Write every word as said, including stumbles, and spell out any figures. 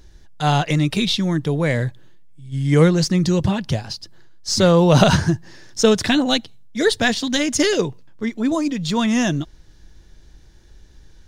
Uh, and in case you weren't aware, you're listening to a podcast. So, uh, so it's kind of like your special day too. We, we want you to join in.